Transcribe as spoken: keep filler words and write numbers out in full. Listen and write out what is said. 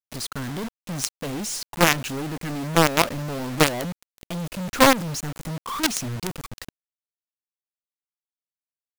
described it, his face gradually becoming more and more red, and he controlled himself with increasing difficulty.